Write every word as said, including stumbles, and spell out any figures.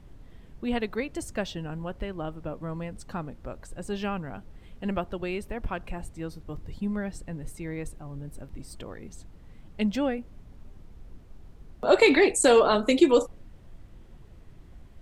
We had a great discussion on what they love about romance comic books as a genre, and about the ways their podcast deals with both the humorous and the serious elements of these stories. Enjoy! Okay, great. So um, thank you both